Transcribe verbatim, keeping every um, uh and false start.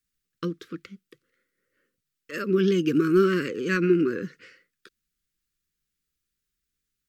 altfor tett. Jeg må legge meg nå, jeg må...